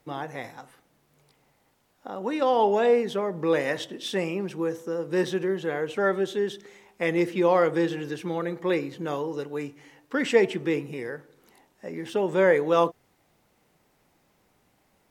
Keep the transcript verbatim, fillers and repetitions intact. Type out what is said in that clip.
might have. Uh, we always are blessed, it seems, with uh, visitors at our services. And if you are a visitor this morning, please know that we appreciate you being here. Uh, you're so very welcome.